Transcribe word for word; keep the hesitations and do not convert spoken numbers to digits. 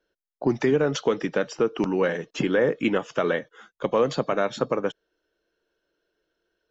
Conté grans quantitats de toluè, xilè i naftalè, que poden separar-se per destil·lació.